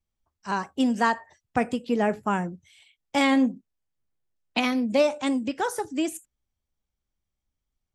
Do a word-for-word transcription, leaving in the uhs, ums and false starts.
uh, in that particular farm. And, and, they, and because of this